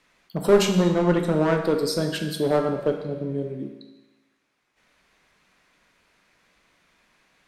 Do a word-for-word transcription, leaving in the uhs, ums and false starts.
Unfortunately, nobody can warrant that the sanctions will have an effect on the community.